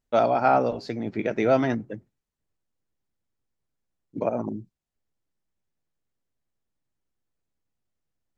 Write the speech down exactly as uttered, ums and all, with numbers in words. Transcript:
ha bajado significativamente. Bueno,